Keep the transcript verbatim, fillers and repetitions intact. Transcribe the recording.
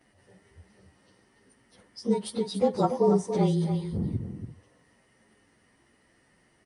Значит, у тебя плохое настроение.